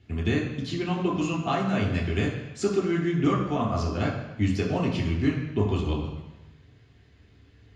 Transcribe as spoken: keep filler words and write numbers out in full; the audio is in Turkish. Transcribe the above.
yirmide iki bin on dokuzun aynı ayına göre sıfır virgül dört puan azalarak yüzde on iki virgül dokuz oldu.